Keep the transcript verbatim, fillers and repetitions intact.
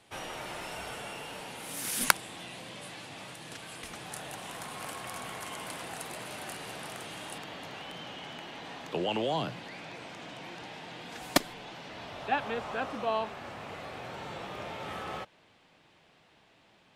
The one one. That missed. That's a ball.